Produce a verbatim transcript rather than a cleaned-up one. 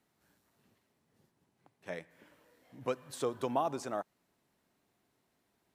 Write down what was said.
Okay? But so Domad is in our